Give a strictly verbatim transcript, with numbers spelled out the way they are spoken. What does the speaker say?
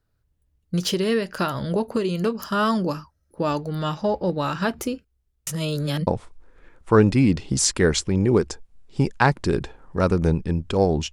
nikireebeka ngu okurinda obuhangwa kwagumaho obwa hati z'enyana. For indeed he scarcely knew it. He acted rather than indulged